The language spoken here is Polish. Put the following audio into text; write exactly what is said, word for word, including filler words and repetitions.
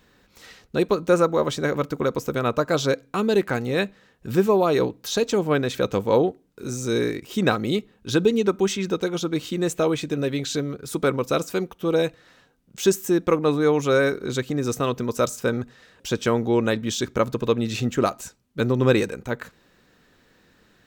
No i teza była właśnie w artykule postawiona taka, że Amerykanie wywołają trzecią wojnę światową z Chinami, żeby nie dopuścić do tego, żeby Chiny stały się tym największym supermocarstwem, które wszyscy prognozują, że, że Chiny zostaną tym mocarstwem w przeciągu najbliższych prawdopodobnie dziesięciu lat. Będą numer jeden, tak?